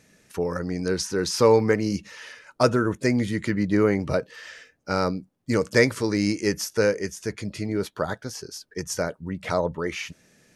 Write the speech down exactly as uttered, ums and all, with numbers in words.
for. I mean, there's there's so many other things you could be doing, but um, you know, thankfully, it's the it's the continuous practices. It's that recalibration